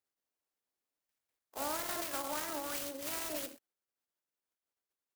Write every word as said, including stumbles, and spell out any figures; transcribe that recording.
Hola amigo Juan, muy bien.